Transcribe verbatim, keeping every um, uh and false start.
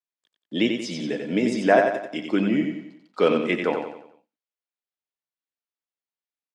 L'éthylmésylate est connu comme étant